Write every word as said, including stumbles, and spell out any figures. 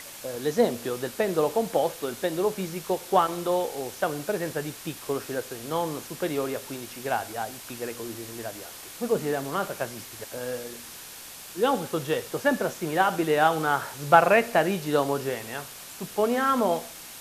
eh, l'esempio del pendolo composto, del pendolo fisico, quando oh, siamo in presenza di piccole oscillazioni non superiori a quindici gradi, a pi greco di diecimila di alti. Poi consideriamo un'altra casistica. Eh, vediamo questo oggetto, sempre assimilabile a una sbarretta rigida omogenea. Supponiamo